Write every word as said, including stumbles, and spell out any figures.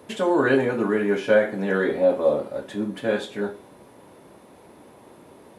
Store or any other Radio Shack in the area have a, a tube tester?